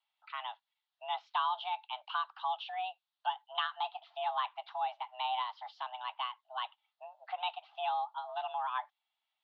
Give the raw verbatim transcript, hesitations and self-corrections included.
kind of nostalgic and pop culture-y, but not make it feel like the toys that made us or something like that. Like, could make it feel a little more art.